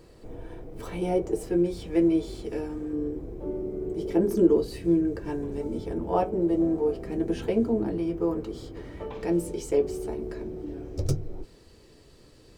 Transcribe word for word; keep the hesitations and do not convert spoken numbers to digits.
Freiheit ist für mich, wenn ich ähm, mich grenzenlos fühlen kann, wenn ich an Orten bin, wo ich keine Beschränkung erlebe und ich ganz ich selbst sein kann.